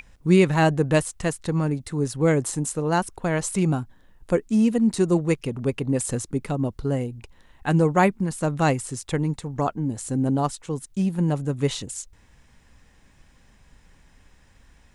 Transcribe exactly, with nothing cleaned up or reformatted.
We have had the best testimony to his word since the last Quaresima, for even to the wicked wickedness has become a plague, and the ripeness of vice is turning to rottenness in the nostrils even of the vicious.